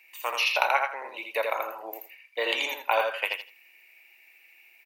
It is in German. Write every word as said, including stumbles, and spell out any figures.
von Starken liegt der Bahnhof Berlin-Albrecht.